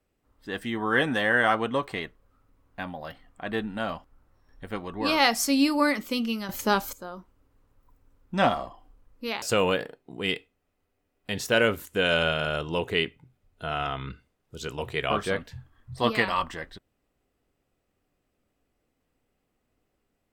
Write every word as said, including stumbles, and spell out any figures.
If you were in there, I would locate Emily. I didn't know if it would work. Yeah, so you weren't thinking of theft, though. No. Yeah. So it, we, instead of the locate, um, was it locate object? It's locate yeah. object.